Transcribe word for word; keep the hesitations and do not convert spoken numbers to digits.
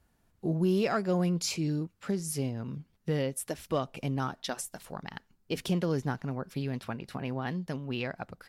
We are going to presume that it's the book and not just the format. If Kindle is not going to work for you in twenty twenty-one, then we are up a creek.